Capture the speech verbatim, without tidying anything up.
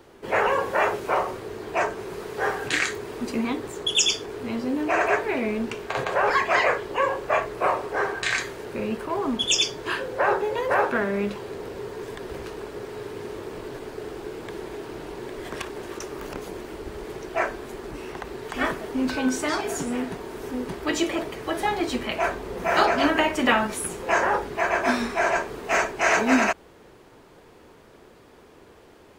Two hands. There's another bird. Very cool. Another bird. You change sounds? What'd you pick? What sound did you pick? Oh, we went back to dogs.